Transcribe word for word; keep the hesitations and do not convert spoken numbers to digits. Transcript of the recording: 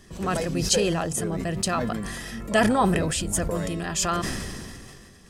cum ar trebui ceilalți să mă perceapă, dar nu am reușit să continui așa.